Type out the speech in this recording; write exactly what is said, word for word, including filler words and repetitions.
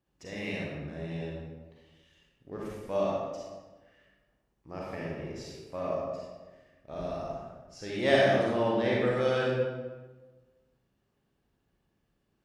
Damn, man. We're fucked. My family is fucked. Uh, so yeah, it was an old neighborhood.